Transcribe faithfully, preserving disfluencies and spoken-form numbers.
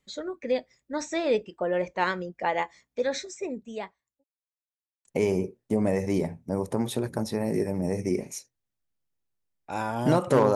Yo no creo, no sé de qué color estaba mi cara, pero yo sentía, Eh, Diomedes Díaz. Me gustan mucho las canciones de Diomedes Díaz. Ah, No pero todas.